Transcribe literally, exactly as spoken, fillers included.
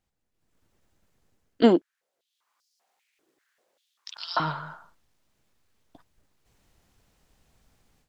응. 아.